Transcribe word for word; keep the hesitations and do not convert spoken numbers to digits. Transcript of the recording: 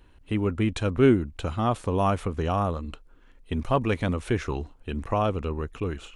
he would be tabooed to half the life of the island, in public and official, in private a recluse.